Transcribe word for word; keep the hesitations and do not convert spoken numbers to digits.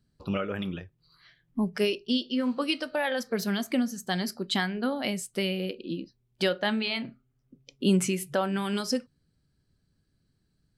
acostumbro a verlos en inglés. Ok, y, y un poquito para las personas que nos están escuchando, este, y yo también, insisto, no, no soy